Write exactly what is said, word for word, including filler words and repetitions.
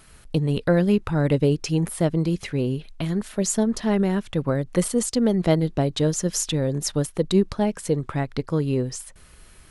In the early part of eighteen seventy-three, and for some time afterward, the system invented by Joseph Stearns was the duplex in practical use.